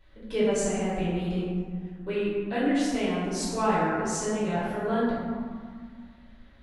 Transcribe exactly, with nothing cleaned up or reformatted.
Give us a happy meeting. We understand the squire is setting out for London.